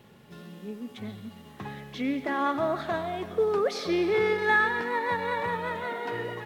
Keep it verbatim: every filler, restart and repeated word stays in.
直到海枯石烂，